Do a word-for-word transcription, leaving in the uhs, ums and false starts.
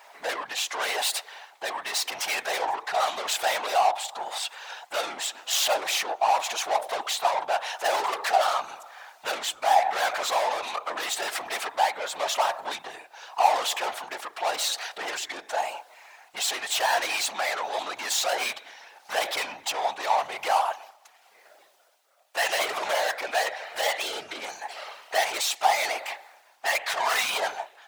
They were distressed. They were discontented. They overcome those family obstacles, those social obstacles, what folks thought about. They overcome those backgrounds, because all of them originated from different backgrounds, much like we do. All of us come from different places. But here's a good thing. You see, the Chinese man or woman that gets saved, they can join the army of God. That Native American, that, that Indian, that Hispanic, that Korean,